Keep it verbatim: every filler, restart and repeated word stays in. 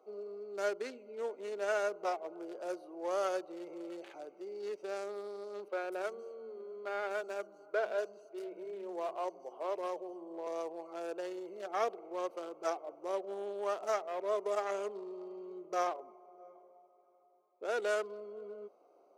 النبي إلى بعض أزواجه حديثا فلما نبأت به وأظهره الله عليه عرف بعضه وأعرض عن بعض فلما